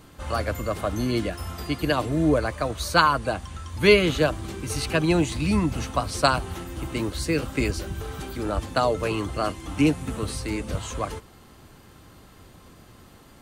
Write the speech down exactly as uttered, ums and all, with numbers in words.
Traga toda a família, fique na rua, na calçada, veja esses caminhões lindos passar, que tenho certeza que o Natal vai entrar dentro de você, da sua casa.